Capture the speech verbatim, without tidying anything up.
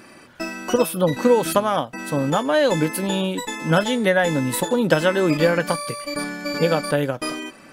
クロスの苦労したな。その名前を別に馴染んでないのにそこにダジャレを入れられたって。えがったえがった。